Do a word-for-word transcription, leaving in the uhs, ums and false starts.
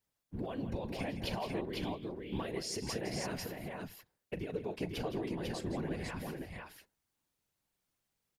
One book had Calgary, Calgary minus six and a half, and, a half, and the other book had Calgary minus one and a half. One and a half.